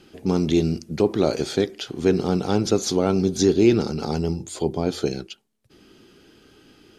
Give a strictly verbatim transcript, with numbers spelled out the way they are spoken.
Man den Doppler-Effekt, wenn ein Einsatzwagen mit Sirene an einem vorbeifährt.